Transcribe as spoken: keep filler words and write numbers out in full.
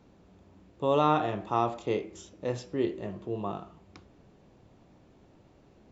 Polar and Puff Cakes Espirit and Puma